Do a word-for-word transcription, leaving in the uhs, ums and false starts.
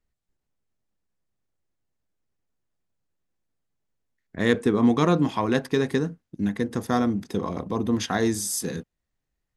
هي بتبقى مجرد محاولات كده كده، انك انت فعلا بتبقى برضو مش عايز